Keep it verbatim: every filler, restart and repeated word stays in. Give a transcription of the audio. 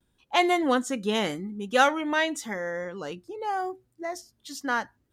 And then once again, Miguel reminds her, like, you know, let's just not